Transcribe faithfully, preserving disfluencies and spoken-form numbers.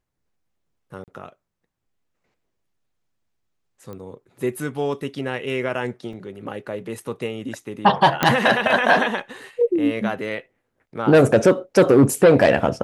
なんか、その絶望的な映画ランキングに毎回ベストじゅう入りしてるような映画で、まあ、なんですか、ちょ、ちょっとうつ展開な感じ